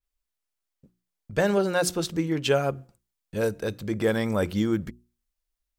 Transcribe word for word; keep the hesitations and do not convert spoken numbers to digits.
Ben, wasn't that supposed to be your job at, at the beginning? Like you would be